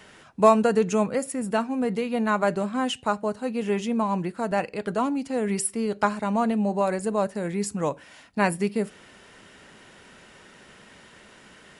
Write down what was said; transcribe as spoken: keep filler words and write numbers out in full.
بامداد جمعه سیزدهم دی نود و هشت پهپادهای رژیم آمریکا در اقدامی تروریستی قهرمان مبارزه با تروریسم رو نزدیک